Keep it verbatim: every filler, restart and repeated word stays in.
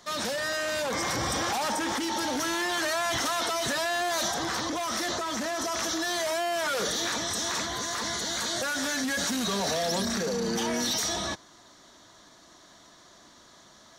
Those hands. Austin, keep it weird. Hey, clap those hands. Well, get those hands up in the air. And then you're to the Hall of Fame.